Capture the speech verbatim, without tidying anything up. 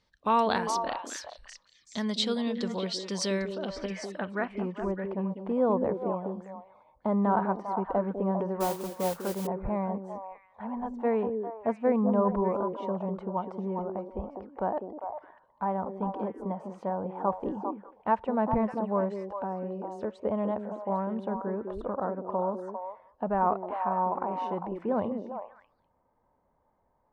all aspects. And the children of divorce deserve a place of refuge where they can feel their feelings and not have to sweep everything under the rug for fear of hurting their parents. I mean, that's very that's very noble of children to want to do, I think, but I don't think it's necessarily healthy. After my parents divorced, I searched the internet for forums or groups or articles about how I should be feeling.